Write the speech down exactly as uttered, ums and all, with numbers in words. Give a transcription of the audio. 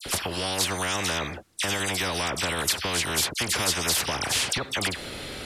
walls around them, and they're going to get a lot better exposures because of this flash. Yep.